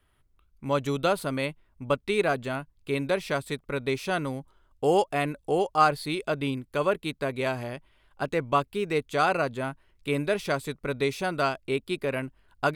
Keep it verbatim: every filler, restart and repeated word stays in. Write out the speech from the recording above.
ਮੌਜੂਦਾ ਸਮੇਂ ਬੱਤੀ ਰਾਜਾਂ ਕੇਂਦਰ ਸ਼ਾਸਿਤ ਪ੍ਰਦੇਸ਼ਾਂ ਨੂੰ ਓ.ਐੱਨ.ਓ.ਆਰ.ਸੀ. ਅਧੀਨ ਕਵਰ ਕੀਤਾ ਗਿਆ ਹੈ ਅਤੇ ਬਾਕੀ ਦੇ ਚਾਰ ਰਾਜਾਂ ਕੇਂਦਰ ਸ਼ਾਸਿਤ ਪ੍ਰਦੇਸ਼ਾਂ ਦਾ ਏਕੀਕਰਣ